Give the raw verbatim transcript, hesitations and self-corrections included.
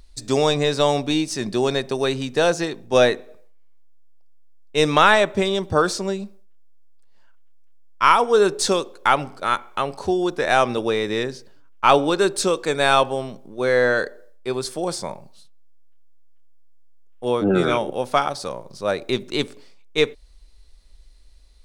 doing his own beats and doing it the way he does it. But in my opinion, personally, I would have took, I'm I, I'm cool with the album the way it is. I would have took an album where it was four songs. Or, you know, or five songs. Like if if if